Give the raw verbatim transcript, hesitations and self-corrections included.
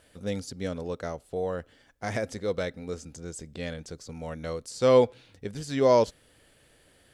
things to be on the lookout for. I had to go back and listen to this again and took some more notes. So if this is you all's